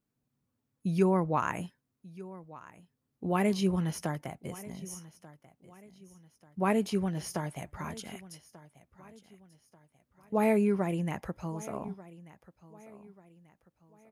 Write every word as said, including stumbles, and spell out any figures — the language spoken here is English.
your why. Your why. Why did you want to start that business? Why did you want to start that business? Why did you want to start? Why did you want to start that project? Why are you writing that proposal? Why are you writing that proposal?